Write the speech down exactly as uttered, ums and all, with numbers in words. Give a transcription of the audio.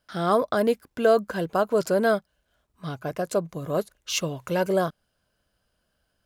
हांव आनीक प्लग घालपाक वचना, म्हाका ताचो बरोच शॉक लागला.